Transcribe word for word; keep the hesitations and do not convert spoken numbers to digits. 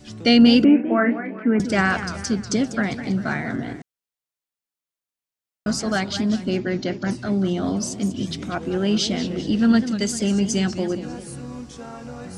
They may be forced to adapt to different environments. No selection to favor different alleles in each population. We even looked at the same example with